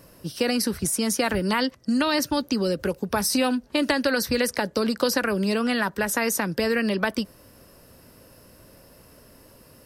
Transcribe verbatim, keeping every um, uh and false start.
Ligera insuficiencia renal no es motivo de preocupación. En tanto, los fieles católicos se reunieron en la Plaza de San Pedro en el Vaticano